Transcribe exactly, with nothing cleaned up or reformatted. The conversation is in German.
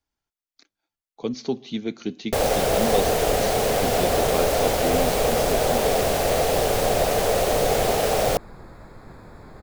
Konstruktive Kritik sieht anders aus, wie wir bereits auf Venus konstatiert haben.